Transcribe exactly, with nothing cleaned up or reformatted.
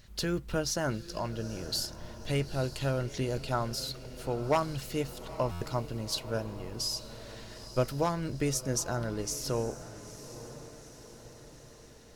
two percent on the news. PayPal currently accounts for one-fifth of the company's revenues. But one business analyst saw